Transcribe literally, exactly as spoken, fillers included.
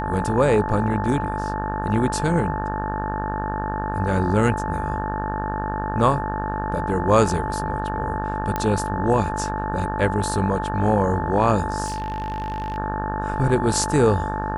You went away upon your duties, and you returned. And I learnt now, not that there was ever so much more, but just what that ever so much more was. But it was still